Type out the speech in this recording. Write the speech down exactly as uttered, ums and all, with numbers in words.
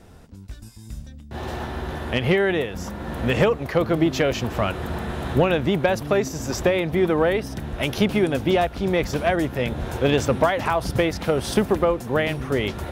And here it is, the Hilton Cocoa Beach Oceanfront. One of the best places to stay and view the race and keep you in the V I P mix of everything that is the Bright House Space Coast Superboat Grand Prix.